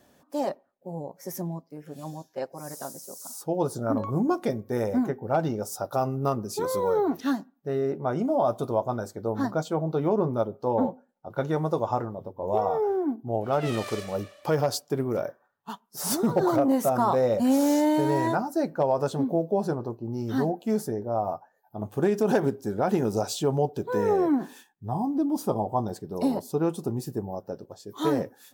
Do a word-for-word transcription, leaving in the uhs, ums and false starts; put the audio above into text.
ってこう進もうっていうふうに思って来られたんでしょうか？そうですね。あの、群馬県って結構ラリーが盛んなんですよ、すごい。うん、はい。で、まあ今はちょっとわかんないですけど、はい、昔は本当夜になると、うん、赤城山とか春名とかは、うん、もうラリーの車がいっぱい走ってるぐらい。あ、すごかったんで、でね、なぜか私も高校生の時に同級生が、はい、あの、プレイトライブっていうラリーの雑誌を持ってて、うん、なんで持ってたかわかんないですけど、それをちょっと見せてもらったりとかしてて、はい、